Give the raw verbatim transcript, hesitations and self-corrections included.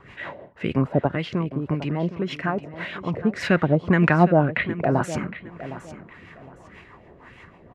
wegen Verbrechen gegen die Menschlichkeit und Kriegsverbrechen im Gazakrieg erlassen.